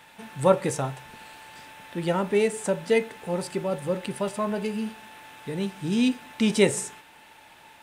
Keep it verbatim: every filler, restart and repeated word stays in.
Verb के साथ। तो यहाँ पे सब्जेक्ट और उसके बाद वर्ब की फर्स्ट फॉर्म लगेगी, यानी ही टीचेस।